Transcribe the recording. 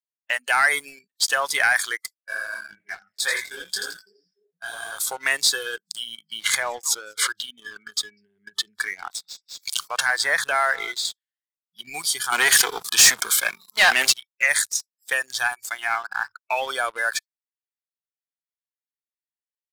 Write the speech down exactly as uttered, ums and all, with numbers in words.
En daarin stelt hij eigenlijk uh, ja, twee punten uh, voor mensen die, die geld uh, verdienen met hun, met hun creatie. Wat hij zegt daar is, je moet je gaan richten op de superfan. Ja. Mensen die echt fan zijn van jou en eigenlijk al jouw werk